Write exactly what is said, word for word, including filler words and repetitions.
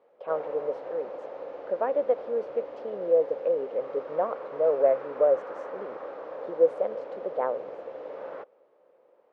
counted in the streets, provided that he was fifteen years of age and did not know where he was to sleep, he was sent to the galleys.